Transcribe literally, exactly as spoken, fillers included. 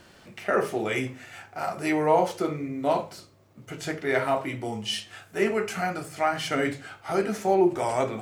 Carefully, uh, they were often not particularly a happy bunch. They were trying to thrash out how to follow God and